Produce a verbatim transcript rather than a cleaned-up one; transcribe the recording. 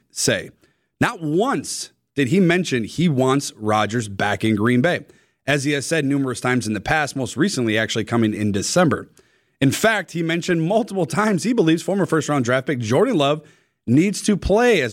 say. Not once did he mention he wants Rodgers back in Green Bay, as he has said numerous times in the past, most recently actually coming in December. In fact, he mentioned multiple times he believes former first-round draft pick Jordan Love needs to play as